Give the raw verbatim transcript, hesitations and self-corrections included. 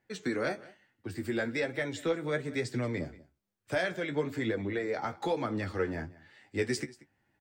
Σπύρο, ε, που στη Φιλανδία αν κάνεις θόρυβο έρχεται η αστυνομία. Θα έρθω λοιπόν, φίλε μου, λέει, ακόμα μια χρονιά. Γιατί στη...